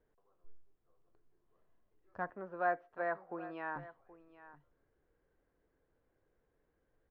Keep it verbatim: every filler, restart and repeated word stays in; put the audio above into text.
как называется твоя хуйня